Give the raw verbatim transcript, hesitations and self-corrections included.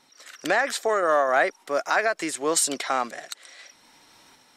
The mags for it are alright, but I got these Wilson Combat.